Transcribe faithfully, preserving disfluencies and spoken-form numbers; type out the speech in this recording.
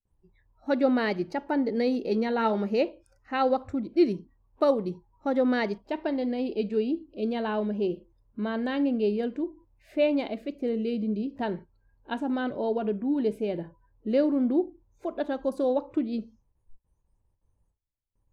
hojomaaji capanɗe nayi e ñalawma he ha waktuji ɗiɗi pawɗi hojomaaji capanɗe nayi e joyi e ñalawma he ma nange nge yaltu feeña e feccere leydi ndi tan asaman o waɗa duule seeɗa lewru ndu fuɗɗata ko so waktuji